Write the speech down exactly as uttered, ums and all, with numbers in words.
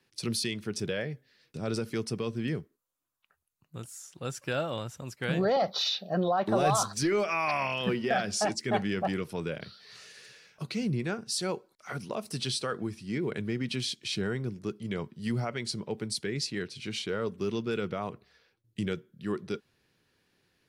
That's what I'm seeing for today. How does that feel to both of you? Let's let's go. That sounds great. Rich and like a let's lot. Let's do it. Oh, yes. It's going to be a beautiful day. Okay, Nina. So I'd love to just start with you and maybe just sharing, a li- you know, you having some open space here to just share a little bit about, you know, your the